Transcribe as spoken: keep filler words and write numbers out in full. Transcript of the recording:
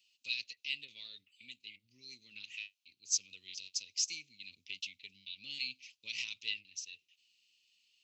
But at the end of our agreement, they really were not happy with some of the results. Like, Steve, you know, we paid you a good amount of money. What happened? I said,